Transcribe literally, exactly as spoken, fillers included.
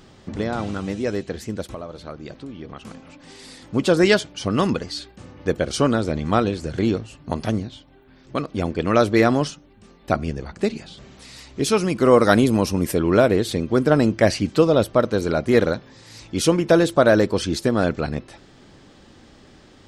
Emplea una media de trescientas palabras al día, tú y yo más o menos. Muchas de ellas son nombres de personas, de animales, de ríos, montañas. Bueno, y aunque no las veamos, también de bacterias. Esos microorganismos unicelulares se encuentran en casi todas las partes de la Tierra y son vitales para el ecosistema del planeta.